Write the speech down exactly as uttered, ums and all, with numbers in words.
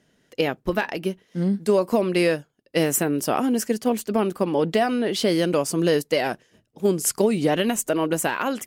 är på väg. Mm. Då kom det ju eh, sen så, ah, nu ska det tolfte barnet komma. Och den tjejen då som la ut det, hon skojade nästan om det så här, allt